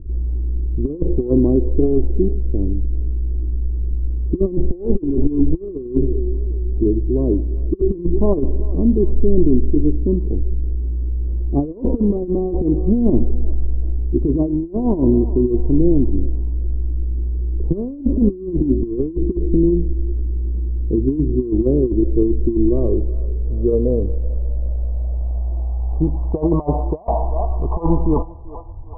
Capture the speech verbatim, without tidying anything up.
Therefore my soul keeps them. The unfolding of your word gives light. It imparts understanding to the simple. I open my mouth and pant, because I long for your commandments. Turn to me and be gracious to me, as is your way with those who love your name. Keep steady my steps according to your